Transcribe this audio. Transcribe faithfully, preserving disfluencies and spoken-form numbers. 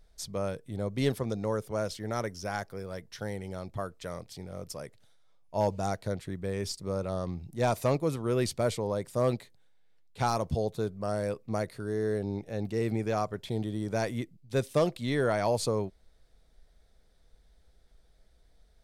but, you know, being from the Northwest, you're not exactly like training on park jumps, you know, it's like all backcountry based. But um, yeah, Thunk was really special. Like Thunk catapulted my my career and and gave me the opportunity that the Thunk year. I also